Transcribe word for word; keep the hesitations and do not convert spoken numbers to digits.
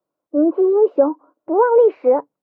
迎击英雄，不忘历史。